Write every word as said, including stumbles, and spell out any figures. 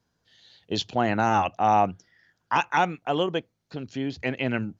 is playing out. Um, I, I'm a little bit confused, and, and I'm